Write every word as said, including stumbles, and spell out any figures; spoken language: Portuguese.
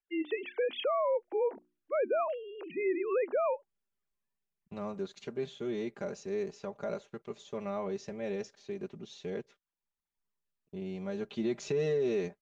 E sem fechar o corpo, vai dar um dinheirinho legal. Não, Deus que te abençoe aí, cara. Você você é um cara super profissional aí, você merece que isso aí dê tudo certo. E, mas eu queria que você